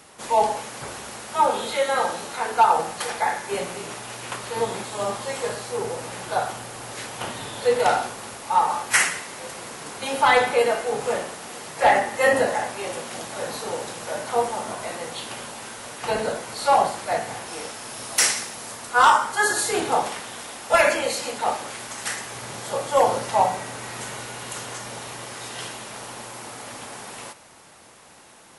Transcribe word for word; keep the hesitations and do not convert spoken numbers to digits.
风。那我们现在我们看到我们是改变力，所以我们说这个是我们的这个啊 D phi k 的部分，在跟着改变的部分是我们的 total 的 energy， 跟着 source 在改变。好，这是系统外界系统所做的风。